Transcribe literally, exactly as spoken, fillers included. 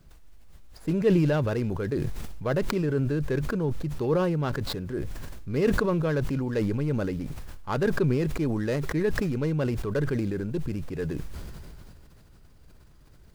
சிங்கலீலா வரைமுகடு வடக்கிலிருந்து தெற்கு நோக்கி தோராயமாகச் சென்று மேற்கு வங்காளத்தில் உள்ள இமயமலையை அதற்கு மேற்கே உள்ள கிழக்கு இமயமலை தொடர்களிலிருந்து பிரிக்கிறது.